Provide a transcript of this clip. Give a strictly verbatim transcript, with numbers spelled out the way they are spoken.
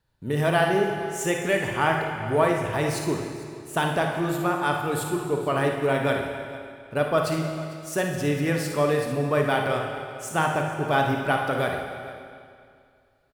मेहराले sacred heart boys high school, सान्टा क्रुजमा आफ्नो स्कुलको पढाइ पुरा गरे र पछि सेन्ट जेभियर्स कलेज, मुम्बईबाट स्नातक उपाधि प्राप्त गरे।